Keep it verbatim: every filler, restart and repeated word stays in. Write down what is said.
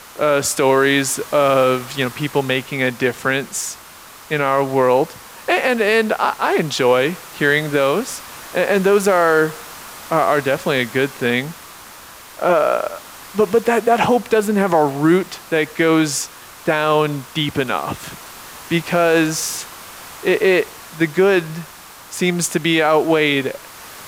uh, stories of, you know, people making a difference in our world. And and, and I, I enjoy hearing those. And, and those are, are are definitely a good thing. Uh, but but that, that hope doesn't have a root that goes down deep enough, because it, it the good seems to be outweighed